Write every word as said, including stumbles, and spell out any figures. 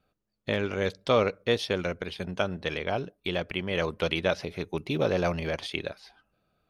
El rector es el representante legal y la primera autoridad ejecutiva de la universidad.